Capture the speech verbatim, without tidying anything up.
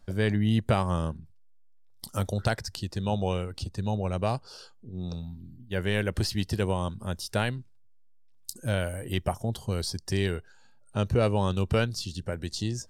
avait lui par un un contact qui était membre qui était membre là-bas. On, il y avait la possibilité d'avoir un, un tea time euh, et par contre c'était un peu avant un open si je dis pas de bêtises